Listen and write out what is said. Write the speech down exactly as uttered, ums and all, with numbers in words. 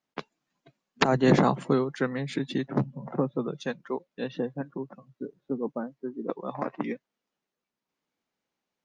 大街上富有殖民时期传统特色的建筑，也显现出城市是个半世纪的文化底蕴。